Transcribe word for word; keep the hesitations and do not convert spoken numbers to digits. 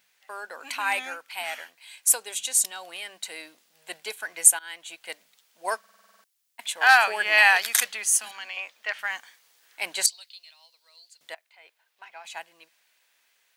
leopard or mm-hmm. tiger pattern. So there's just no end to the different designs you could work or oh, coordinate. Yeah, you could do so many different. And just looking at all the rolls of duct tape. My gosh, I didn't even